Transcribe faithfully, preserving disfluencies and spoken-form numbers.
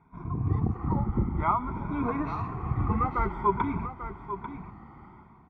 Ja, maar het is nu, het komt net uit de fabriek. Net uit de fabriek.